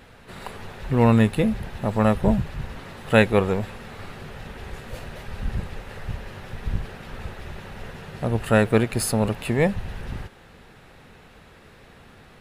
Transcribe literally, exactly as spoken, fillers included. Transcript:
लुण नहीं कि आपण को फ्राई करदे आपको फ्राई करी किस समय रखिए।